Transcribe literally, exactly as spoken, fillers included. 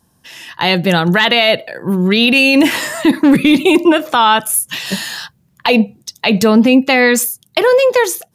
I have been on Reddit reading, reading the thoughts. I, I don't think there's, I don't think there's